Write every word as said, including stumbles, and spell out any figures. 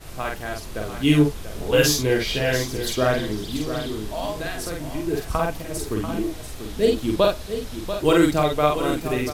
podcast about you, listeners, sharing, subscribing, reviewing, all that. It's like we do this podcast for you. Thank you. But what do we talk about on today's